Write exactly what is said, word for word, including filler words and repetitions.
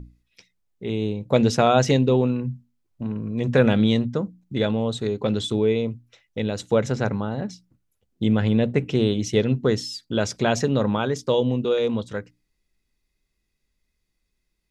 Eh, cuando estaba haciendo un, un entrenamiento, digamos, eh, cuando estuve en las Fuerzas Armadas, imagínate que hicieron pues las clases normales, todo el mundo debe mostrar